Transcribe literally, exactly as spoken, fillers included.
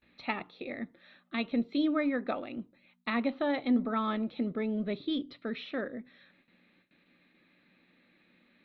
tack here. I can see where you're going. Agatha and Braun can bring the heat for sure.